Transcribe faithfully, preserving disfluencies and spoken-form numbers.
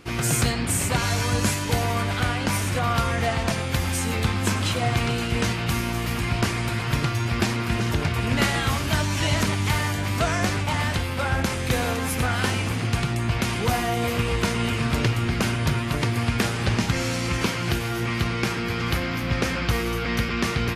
Since I was born, I started to decay. Now nothing ever, ever goes my way.